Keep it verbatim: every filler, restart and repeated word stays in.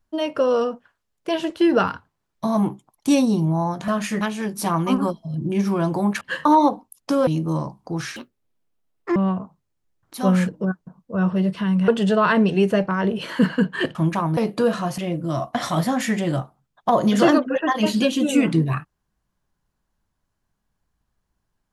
那个电视剧吧？哦，电影哦，它是它是讲那个啊，女主人公哦，对，一个故事哦，我叫什我我要回去看一看。我只知道艾米丽在巴黎。成长的，对对，好像这个，哎，好像是这个。哦，你说《艾米这个不是丽在巴黎》电视是电视剧剧吗？对吧？